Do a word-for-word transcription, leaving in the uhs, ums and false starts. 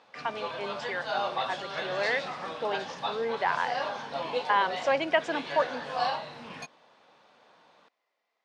coming into your own as a healer, going through that. Um, so I think that's an important